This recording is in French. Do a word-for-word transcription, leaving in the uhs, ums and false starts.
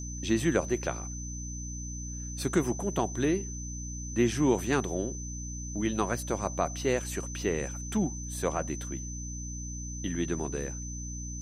Jésus leur déclara : « Ce que vous contemplez, des jours viendront où il n'en restera pas pierre sur pierre, tout sera détruit. » Ils lui demandèrent :